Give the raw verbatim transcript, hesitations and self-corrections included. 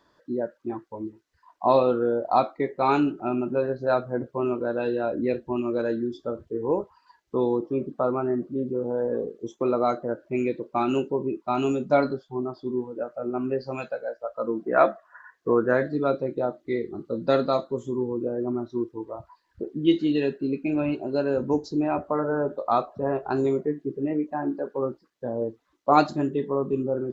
कि आपकी आंखों में। और आपके कान अ, मतलब जैसे आप हेडफोन वगैरह या ईयरफोन वगैरह यूज करते हो, तो चूंकि परमानेंटली जो है उसको लगा के रखेंगे तो कानों को भी, कानों में दर्द होना शुरू हो जाता है। लंबे समय तक ऐसा करोगे आप तो जाहिर सी बात है कि आपके मतलब दर्द आपको शुरू हो जाएगा, महसूस होगा। तो ये चीज़ रहती है। लेकिन वहीं अगर बुक्स में आप पढ़ रहे हो तो आप चाहे अनलिमिटेड कितने भी टाइम तक पढ़ो, चाहे पाँच घंटे पढ़ो दिन भर में,